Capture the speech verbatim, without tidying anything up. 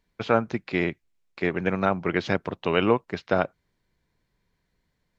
restaurante que, que venden una hamburguesa de Portobelo que está